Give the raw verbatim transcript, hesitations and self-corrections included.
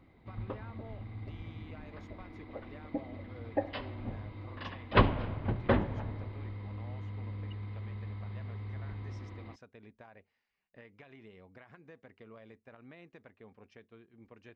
Parliamo di aerospazio, parliamo eh, di un progetto che tutti i nostri ascoltatori conoscono, periodicamente ne parliamo, il grande sistema satellitare eh, Galileo, grande perché lo è letteralmente, perché è un progetto, un progetto